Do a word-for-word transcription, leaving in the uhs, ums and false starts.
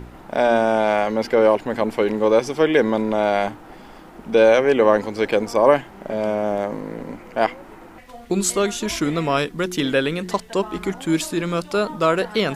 Eh, vi skal gjøre alt vi kan for å unngå det selvfølgelig, men eh, det vil jo være en konsekvens av det. Eh, ja. Onsdag tjuesjuende mai ble tildelingen tatt opp i kulturstyremøtet, der det enstemmig